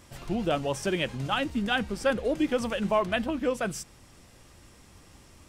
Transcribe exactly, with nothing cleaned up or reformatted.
Cooldown was sitting at ninety-nine percent, all because of environmental kills and